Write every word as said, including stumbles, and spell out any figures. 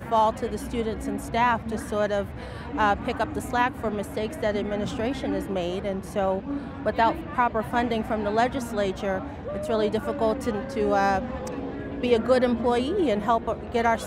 fall to the students and staff to sort of uh, pick up the slack for mistakes that administration has made. And so without proper funding from the legislature, it's really difficult to, to uh, be a good employee and help get our